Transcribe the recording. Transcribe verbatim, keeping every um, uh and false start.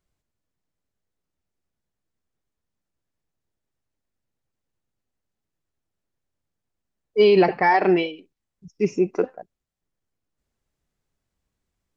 Sí, la carne. Sí, sí, total.